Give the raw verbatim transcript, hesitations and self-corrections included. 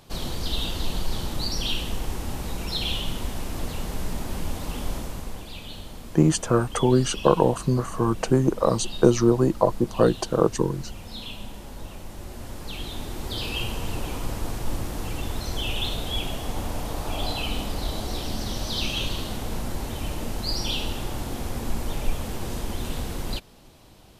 These territories are often referred to as Israeli-occupied territories.